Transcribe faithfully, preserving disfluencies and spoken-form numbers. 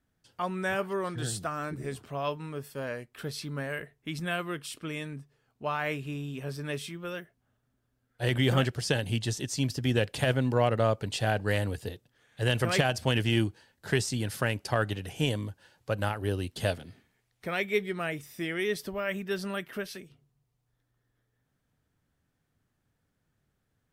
I'll never understand his problem with uh, Chrissy Mayer. He's never explained why he has an issue with her. I agree one hundred percent. He just, it seems to be that Kevin brought it up and Chad ran with it. And then from can Chad's I, point of view, Chrissy and Frank targeted him, but not really Kevin. Can I give you my theory as to why he doesn't like Chrissy?